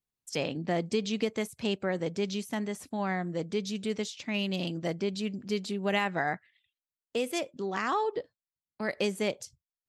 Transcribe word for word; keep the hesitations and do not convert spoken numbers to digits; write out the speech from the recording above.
the did you get this paper, the did you send this form, the did you do this training, the did you, did you whatever, is it loud or is it